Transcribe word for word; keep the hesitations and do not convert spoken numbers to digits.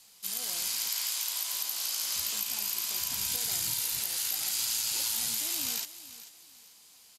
more. Sometimes it's like some sort of and then